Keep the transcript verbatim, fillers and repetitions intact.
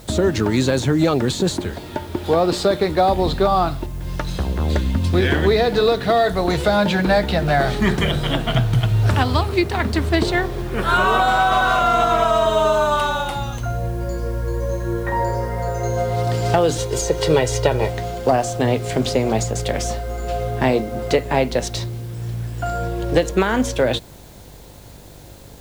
surgeries as her younger sister. Well, the second gobble's gone. We, we had to look hard, but we found your neck in there. I love you, Doctor Fisher. I was sick to my stomach last night from seeing my sisters. I, did, I just, that's monstrous.